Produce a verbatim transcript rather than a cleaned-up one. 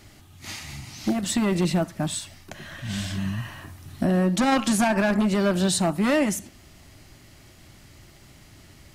Nie przyjedzie siatkarz. Mhm. George zagra w niedzielę w Rzeszowie. Jest